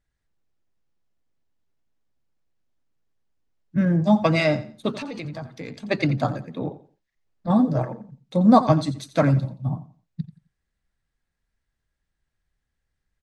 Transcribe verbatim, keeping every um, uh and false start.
うん、なんかね、そう食べてみたくて食べてみたんだけど、なんだろう。どんな感じって言ったらいいんだろうな。